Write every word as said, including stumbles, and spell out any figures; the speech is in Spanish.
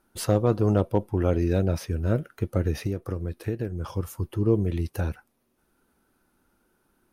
Gozaba de una popularidad nacional que parecía prometer el mejor futuro militar.